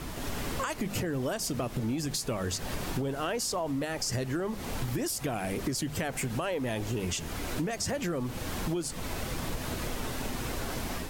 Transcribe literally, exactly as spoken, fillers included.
I could care less about the music stars. When I saw Max Headroom, this guy is who captured my imagination. Max Headroom was